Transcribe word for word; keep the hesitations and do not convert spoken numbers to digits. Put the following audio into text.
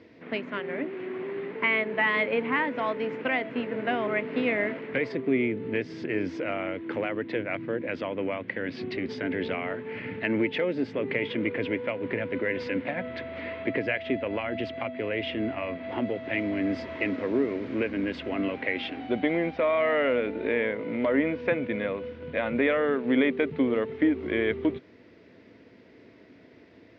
place on Earth, and that it has all these threats even though we're here. Basically, this is a collaborative effort, as all the Wildcare Institute centers are. And we chose this location because we felt we could have the greatest impact, because actually the largest population of Humboldt penguins in Peru live in this one location. The penguins are uh, marine sentinels, and they are related to their feed, uh, food